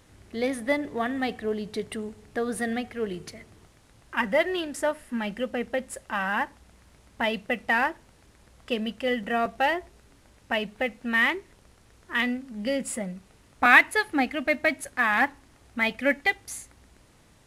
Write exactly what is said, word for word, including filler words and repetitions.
less than one microliter to one thousand microliter. Other names of micropipettes are pipetteur, chemical dropper, pipette man and Gilson. Parts of micropipettes are microtips,